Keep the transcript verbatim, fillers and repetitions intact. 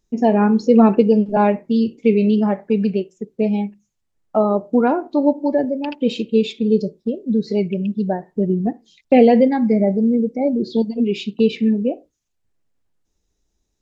इस आराम से वहां पे गंगा आरती त्रिवेणी घाट पे भी देख सकते हैं। अ, पूरा तो वो पूरा दिन आप ऋषिकेश के लिए रखिए। दूसरे दिन की बात कर रही हूँ मैं। पहला दिन आप देहरादून में बिताए, दूसरा दिन ऋषिकेश में हो गया।